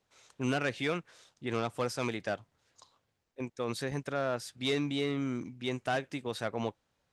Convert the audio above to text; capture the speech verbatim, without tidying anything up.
en una región y en una fuerza militar. Entonces entras bien, bien, bien táctico, o sea, como